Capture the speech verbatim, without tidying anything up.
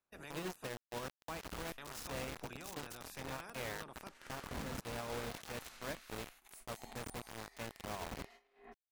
It is therefore quite correct to say not air, not because they always judge correctly, but because they can judge all.